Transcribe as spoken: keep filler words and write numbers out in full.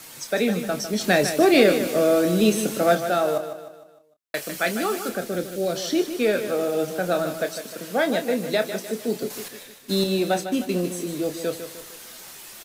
С Парижем там смешная история. Ли сопровождала компаньонка, которая по ошибке э, заказала на качестве проживания отель для проституток. И воспитанницы ее все